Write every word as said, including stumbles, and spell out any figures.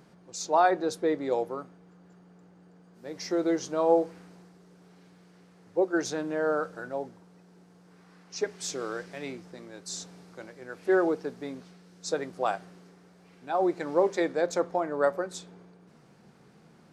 We'll slide this baby over. Make sure there's no boogers in there or no chips or anything that's going to interfere with it being setting flat. Now we can rotate. That's our point of reference.